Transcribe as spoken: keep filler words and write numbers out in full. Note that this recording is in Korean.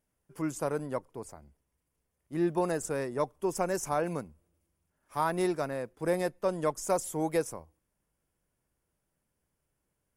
불사른 역도산, 일본에서의 역도산의 삶은 한일 간의 불행했던 역사 속에서